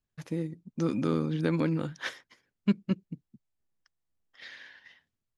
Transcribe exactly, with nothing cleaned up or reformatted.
parte do dos demônios lá.